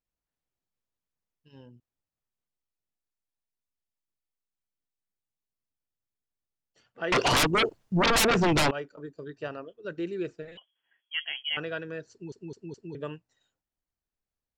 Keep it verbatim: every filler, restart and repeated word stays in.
हम्म। भाई हाँ वो वो मैं भी सुनता हूँ भाई, कभी कभी क्या नाम है, मतलब डेली बेसिस पे गाने गाने में उस, उस, उस, उस, एकदम